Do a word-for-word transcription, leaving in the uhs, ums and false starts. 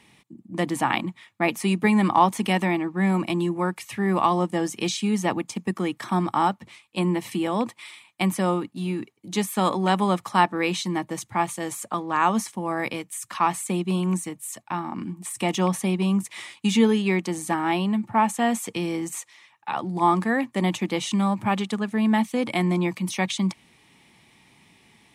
the design, right? So you bring them all together in a room and you work through all of those issues that would typically come up in the field. And so you just a level of collaboration that this process allows for, it's cost savings, it's um, schedule savings. Usually your design process is uh, longer than a traditional project delivery method, and then your construction